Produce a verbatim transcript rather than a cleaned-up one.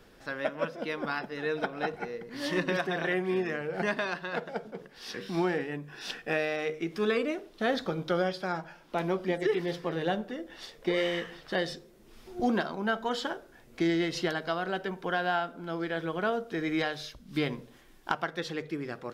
Sabemos quién va a hacer el doblete. Este Remy, de verdad. Muy bien. Eh, ¿Y tú, Leire? ¿Sabes? Con toda esta panoplia que tienes por delante, que, ¿sabes? Una, una cosa que si al acabar la temporada no hubieras logrado, te dirías, bien, aparte de selectividad, por